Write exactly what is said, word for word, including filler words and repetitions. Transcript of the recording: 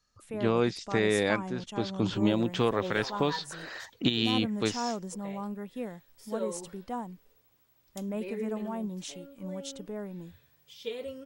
Yo, fairly by the este, spine, antes which I pues will consumía embroider in muchos full refrescos flags. y Madam, the pues child is no Okay. longer here. What is So to be done? Then make of it a burying him. winding sheet in which to bury me. Shedding